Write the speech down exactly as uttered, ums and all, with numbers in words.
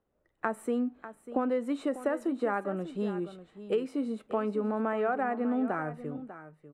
Assim, quando existe excesso de água nos rios, estes dispõem de uma maior área inundável.